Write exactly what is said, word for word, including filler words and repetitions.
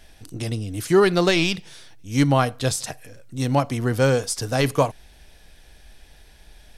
getting in. If you're in the lead, you might just you might be reversed. They've got